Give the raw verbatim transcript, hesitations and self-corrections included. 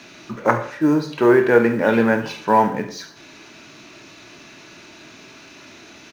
a few storytelling elements from its